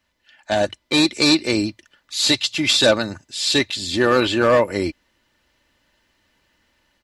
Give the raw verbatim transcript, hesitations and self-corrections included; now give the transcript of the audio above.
at eight eight eight, six two seven, six zero zero eight.